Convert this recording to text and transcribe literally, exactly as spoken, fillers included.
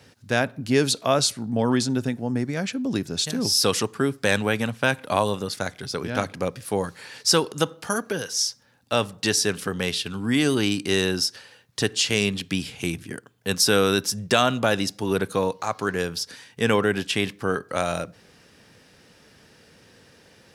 that gives us more reason to think, well, maybe I should believe this yes. too. Social proof, bandwagon effect, all of those factors that we've yeah. talked about before. So the purpose of disinformation really is to change behavior. And so it's done by these political operatives in order to change per, uh,